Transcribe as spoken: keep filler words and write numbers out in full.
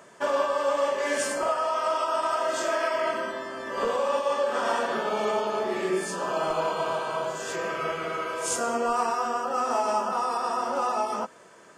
Salam.